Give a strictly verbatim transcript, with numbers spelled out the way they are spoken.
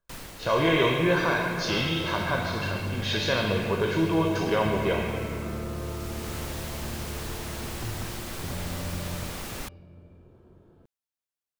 条约由约翰·杰伊谈判促成，并实现了美国的诸多主要目标。